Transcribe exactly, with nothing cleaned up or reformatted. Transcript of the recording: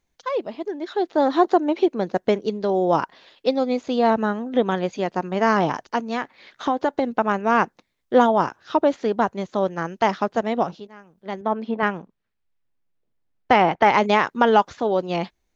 ใช่ประเทศหนึ่งที่เคยเจอถ้าจำไม่ผิดเหมือนจะเป็นอินโดอ่ะอินโดนีเซียมั้งหรือมาเลเซียจำไม่ได้อ่ะอันเนี้ยเขาจะเป็นประมาณว่าเราอ่ะเข้าไปซื้อบัตรในโซนนั้นแต่เขาจะไม่บอกที่นั่งแรนดอมที่นั่งแต่แต่อันเนี้ยมันล็อกโซนไง